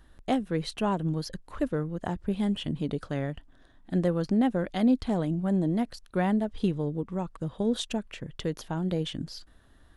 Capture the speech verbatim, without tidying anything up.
Every stratum was aquiver with apprehension, he declared, and there was never any telling when the next grand upheaval would rock the whole structure to its foundations.